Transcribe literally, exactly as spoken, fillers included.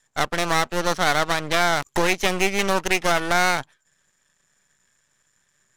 ਆਪਣੇ ਮਾਂ ਪਿਓ ਦਾ ਸਹਾਰਾ ਬਣ ਜਾ, ਕੋਈ ਚੰਗੀ ਜਿਹੀ ਨੌਕਰੀ ਕਰ ਲਾ।